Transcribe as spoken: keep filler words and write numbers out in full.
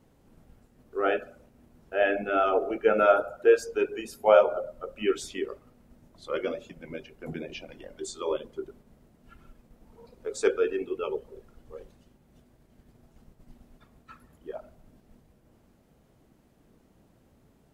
right? And uh, we're gonna test that this file appears here. So I'm gonna hit the magic combination again. This is all I need to do. Except I didn't do double click, right? Yeah.